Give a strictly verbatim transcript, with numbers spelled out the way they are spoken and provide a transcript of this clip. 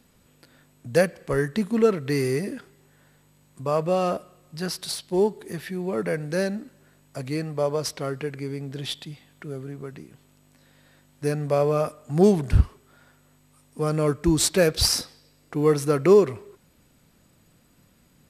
That particular day, Baba just spoke a few words and then again Baba started giving drishti to everybody. Then Baba moved one or two steps towards the door.